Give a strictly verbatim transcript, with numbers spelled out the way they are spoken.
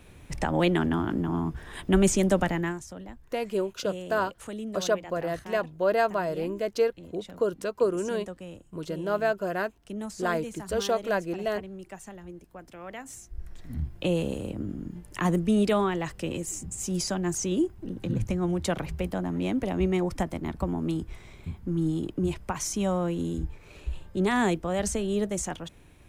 está bueno, no, no, no me siento para nada sola. त्या घेवंक शकता अशा बऱ्यांतल्या बऱ्या वायरिंगाचेर खूब खर्च करूनय म्हज्या नव्या घरांत लायटीचो शॉक लागिल्ल्यान Eh, admiro a las que sí son así, les tengo mucho respeto también, pero a mí me gusta tener como mi, mi, mi espacio y, y nada, y poder seguir desarrollando.